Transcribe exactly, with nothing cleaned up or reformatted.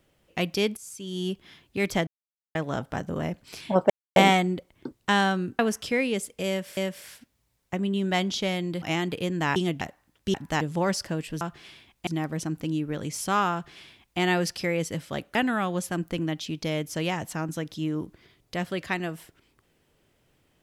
I did see your TED I love, by the way. Well, and um, I was curious if, if, I mean, you mentioned, and in that, being a being that divorce coach was never something you really saw. And I was curious if like general was something that you did. So yeah, it sounds like you definitely kind of